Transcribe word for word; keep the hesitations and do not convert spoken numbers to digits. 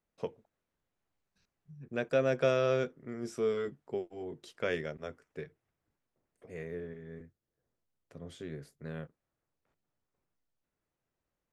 なかなか、うんそういう、こう、機会がなくて。へえ、楽しいですね。